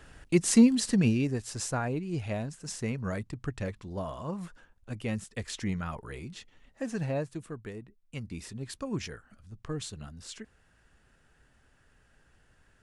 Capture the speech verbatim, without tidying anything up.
It seems to me that society has the same right to protect love against extreme outrage as it has to forbid indecent exposure of the person on the street.